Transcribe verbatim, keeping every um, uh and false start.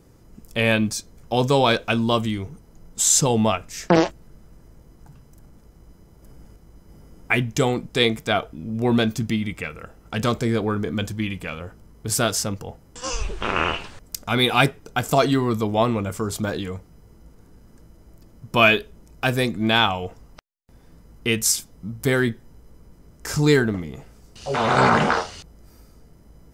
And although I, I love you so much, I don't think that we're meant to be together. I don't think that we're meant to be together. It's that simple. I mean, I, I thought you were the one when I first met you. But I think now it's very clear to me